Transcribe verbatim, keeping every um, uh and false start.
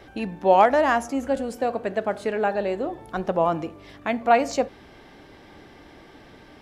ఈ బార్డర్ యాస్టీస్గా చూస్తే ఒక పెద్ద పట్టు చీరలాగా లేదు, అంత బాగుంది. అండ్ ప్రైస్ చెప్